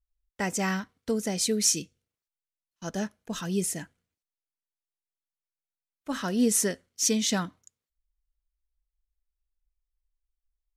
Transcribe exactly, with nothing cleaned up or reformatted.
大家都在休息。好的，不好意思。不好意思，先生。